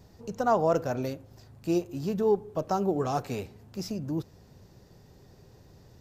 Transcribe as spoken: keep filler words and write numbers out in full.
इतना गौर कर लें कि ये जो पतंग उड़ा के किसी दूसरे